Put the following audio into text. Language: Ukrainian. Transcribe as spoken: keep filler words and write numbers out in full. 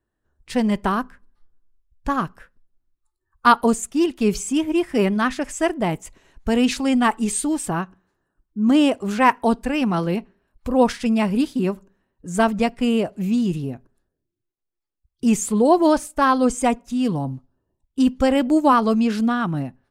Чи не так? Так. А оскільки всі гріхи наших сердець перейшли на Ісуса, ми вже отримали прощення гріхів завдяки вірі. І Слово сталося тілом і перебувало між нами,